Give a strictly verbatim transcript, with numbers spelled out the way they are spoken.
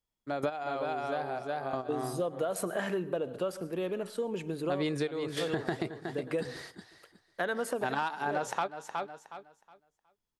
ما بقى وزهق. بالظبط، ده اصلا اهل البلد بتوع اسكندريه بنفسهم مش بينزلوها، ما بينزلوش. ده بجد. انا مثلا بحب انا انا اصحاب